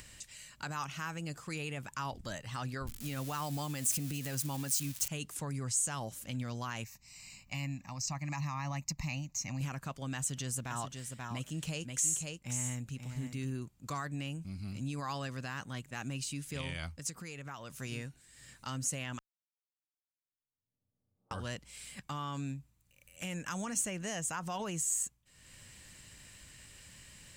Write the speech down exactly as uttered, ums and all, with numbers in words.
about having a creative outlet, how your, you know, wow moments can be those moments you take for yourself in your life. And I was talking about how I like to paint, and we had a couple of messages about, messages about making cakes, making cakes, and people and who do gardening. Mm-hmm. And you were all over that. Like, that makes you feel yeah. it's a creative outlet for you, um, Sam. Outlet. Um, and I want to say this: I've always.